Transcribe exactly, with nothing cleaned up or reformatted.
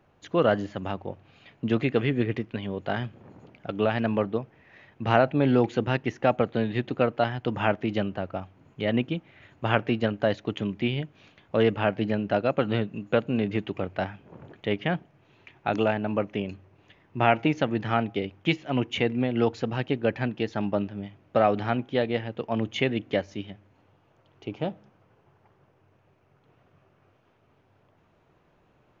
इसको राज्यसभा को, जो कि कभी विघटित नहीं होता है। अगला है नंबर दो, भारत में लोकसभा किसका प्रतिनिधित्व करता है? तो भारतीय जनता का, यानी कि भारतीय जनता इसको चुनती है और ये भारतीय जनता का प्रतिनिधित्व करता है। ठीक है। अगला है नंबर तीन, भारतीय संविधान के किस अनुच्छेद में लोकसभा के गठन के संबंध में प्रावधान किया गया है? तो अनुच्छेद इक्यासी है। ठीक है।